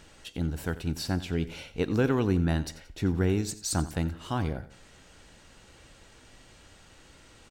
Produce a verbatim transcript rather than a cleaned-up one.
In the thirteenth century, it literally meant to raise something higher.